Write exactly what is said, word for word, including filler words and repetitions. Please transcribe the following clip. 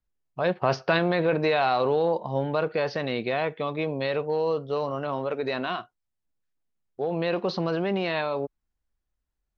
भाई first time में कर दिया, और वो होमवर्क ऐसे नहीं किया है, क्योंकि मेरे को जो उन्होंने होमवर्क दिया ना, वो मेरे को समझ में नहीं आया।